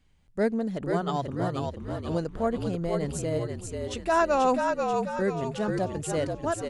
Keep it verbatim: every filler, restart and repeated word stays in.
Bergman had Bergman won all the money, all the money, and when the porter when came the porter in and said, in and said, Chicago, Chicago, Bergman jumped up and said, what,